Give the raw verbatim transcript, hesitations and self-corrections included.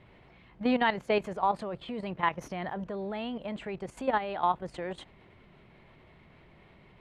The United States is also accusing Pakistan of delaying entry to C I A officers